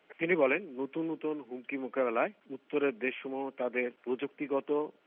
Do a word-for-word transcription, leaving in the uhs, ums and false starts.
তিনি বলেন নতুন নতুন হুমকি মোকাবেলায় উত্তরের দেশসমূহ তাদের প্রযুক্তিগত